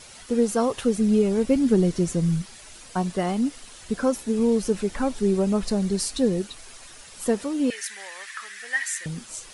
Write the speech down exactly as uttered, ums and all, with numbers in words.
The result was a year of invalidism, and then, because the rules of recovery were not understood, several years more of convalescence.